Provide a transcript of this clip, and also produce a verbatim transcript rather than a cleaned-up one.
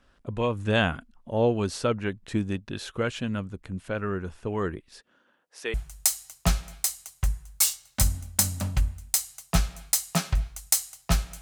Above that, all was subject to the discretion of the Confederate authorities. Say